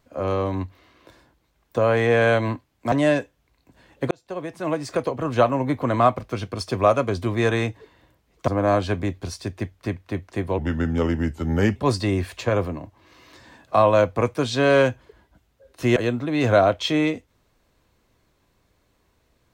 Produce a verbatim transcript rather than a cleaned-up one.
Um, to je na ně, jako z toho věcného hlediska to opravdu žádnou logiku nemá, protože prostě vláda bez důvěry, to znamená, že by prostě ty, ty, ty, ty volby by měly být nejpozději v červnu. Ale protože ty jednotliví hráči